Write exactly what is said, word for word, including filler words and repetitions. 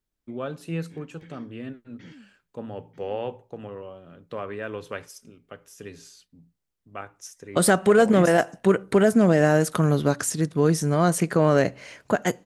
Igual sí escucho también como pop, como eh, todavía los Backst- Backstreet, O Backstreet sea, puras Boys. novedad, puras novedades con los Backstreet Boys, ¿no? Así como de, ¿cuál,